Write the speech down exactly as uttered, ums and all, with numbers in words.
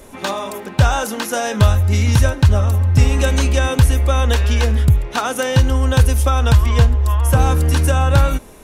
But das um sei mal easier now. Dinga ni gan se pana kien. Haza enuna se fana fien. Safti taran.